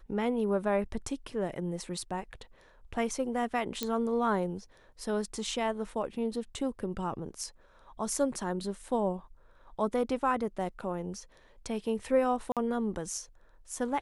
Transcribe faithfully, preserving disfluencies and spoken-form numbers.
Many were very particular in this respect, placing their ventures on the lines so as to share the fortunes of two compartments, or sometimes of four, or they divided their coins, taking three or four numbers, selecting